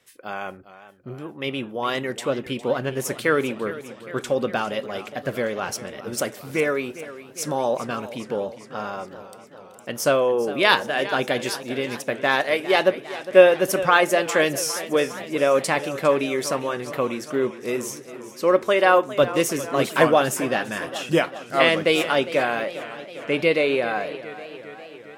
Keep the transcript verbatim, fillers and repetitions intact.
um, maybe one or two other people, and then the security were were told about it like at the very last minute. It was like very small amount of people. Um, And so, yeah, that, like I just you didn't expect that. Uh, yeah, the, the the surprise entrance with you know attacking Cody or someone in Cody's group is sort of played out, but this is like I want to see that match. Yeah, and they like uh, they did a uh,